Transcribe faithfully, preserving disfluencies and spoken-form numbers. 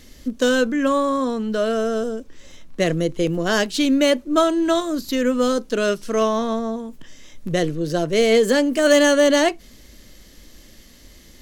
blonde. Permettez-moi que j'y mette mon nom sur votre front. Belle, vous avez un cadenas de nec